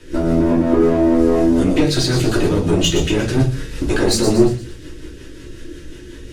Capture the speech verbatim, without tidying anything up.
În piață se află câteva bănci de piatră pe care stau mult